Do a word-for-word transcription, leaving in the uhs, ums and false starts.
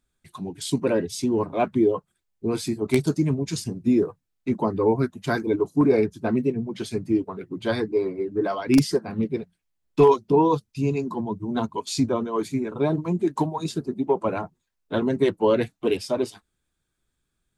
es como que súper agresivo, rápido. Y vos decís, ok, esto tiene mucho sentido. Y cuando vos escuchás el de la lujuria, este también tiene mucho sentido. Y cuando escuchás el de, de la avaricia, también tiene... Todo, todos tienen como que una cosita donde vos decís, realmente, ¿cómo hizo este tipo para realmente poder expresar esas